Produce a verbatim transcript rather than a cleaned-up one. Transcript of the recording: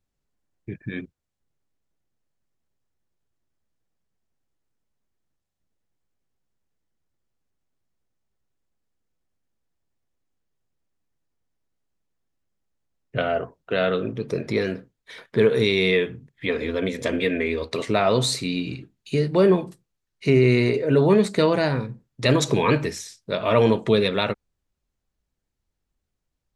Ujú. Claro, claro, yo te entiendo. Pero eh, yo, yo también, también me he ido a otros lados y, y es bueno, eh, lo bueno es que ahora ya no es como antes. Ahora uno puede hablar